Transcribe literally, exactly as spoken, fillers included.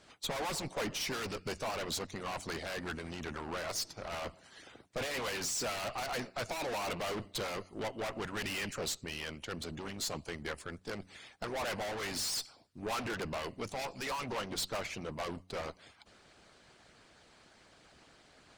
So I wasn't quite sure that they thought I was looking awfully haggard and needed a rest. Uh, but anyways, uh, I, I thought a lot about uh, what, what would really interest me in terms of doing something different, and, and what I've always wondered about with all the ongoing discussion about uh,